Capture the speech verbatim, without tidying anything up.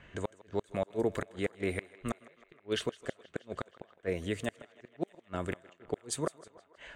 двадцять восьмого туру прем'єр-ліги. Нарешті вийшли з картину Карпати. Їхня навряд чи когось вразила.